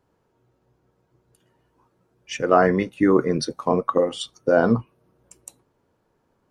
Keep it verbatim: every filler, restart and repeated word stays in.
Shall I meet you in the concourse, then?